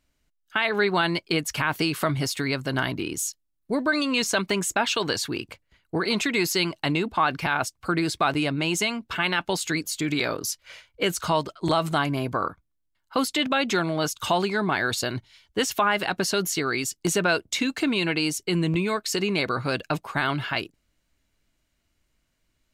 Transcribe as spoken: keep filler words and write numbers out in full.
Hi, everyone. It's Kathy from History of the nineties. We're bringing you something special this week. We're introducing a new podcast produced by the amazing Pineapple Street Studios. It's called Love Thy Neighbor. Hosted by journalist Collier Meyerson, this five-episode series is about two communities in the New York City neighborhood of Crown Heights.